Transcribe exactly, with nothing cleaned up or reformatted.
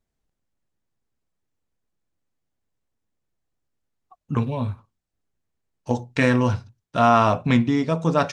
Đúng rồi. Ok luôn. À, mình đi các quốc gia